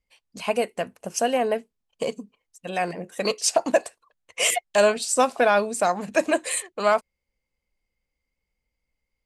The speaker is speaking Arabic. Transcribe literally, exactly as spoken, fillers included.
الحاجة، طب طب صلي على النبي. صلي على النبي، ما تتخانقش عامة. انا مش صف العروسة عامة. انا